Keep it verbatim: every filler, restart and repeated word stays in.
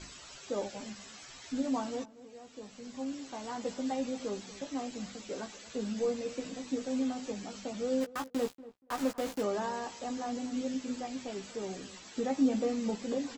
Kiểu như mọi người thì kiểu cũng không phải làm được trên đây thì kiểu trước này cũng sẽ kiểu là cũng ngồi máy tính các thứ thôi, nhưng mà kiểu nó sẽ hơi áp lực áp lực cái kiểu là em là nhân viên kinh doanh phải kiểu chịu trách nhiệm về một cái bên